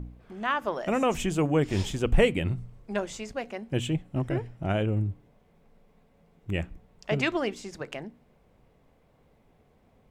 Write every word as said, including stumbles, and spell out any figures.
Novelist. I don't know if she's a Wiccan. She's a pagan. No, she's Wiccan. Is she? Okay. Mm-hmm. I don't... Yeah. I do believe she's Wiccan.